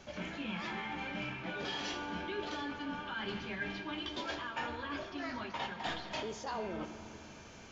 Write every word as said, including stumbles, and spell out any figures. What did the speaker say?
Skin. New Johnson's Body Care twenty-four hour lasting moisture lotion. Isaw.